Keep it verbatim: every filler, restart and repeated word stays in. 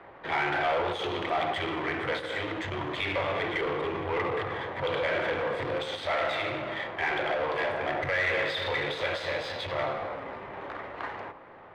And I also would like to request you to keep up with your good work for the benefit of the society, and I will have my prayers for your success as well.